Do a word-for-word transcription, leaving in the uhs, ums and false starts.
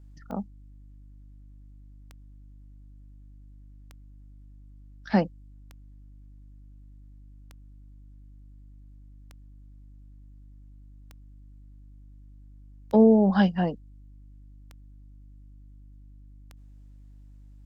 ですか？はい。おお、はいはい。